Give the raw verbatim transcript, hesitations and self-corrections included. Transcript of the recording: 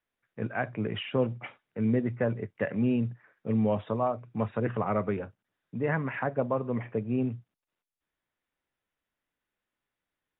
الأكل، الشرب، الميديكال، التأمين، المواصلات، مصاريف العربية. دي أهم حاجة برضو محتاجين